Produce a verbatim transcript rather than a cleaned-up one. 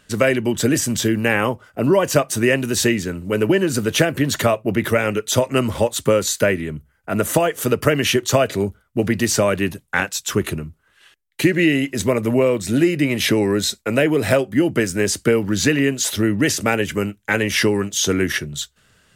It's available to listen to now and right up to the end of the season, when the winners of the Champions Cup will be crowned at Tottenham Hotspur Stadium and the fight for the Premiership title will be decided at Twickenham. Q B E is one of the world's leading insurers, and they will help your business build resilience through risk management and insurance solutions.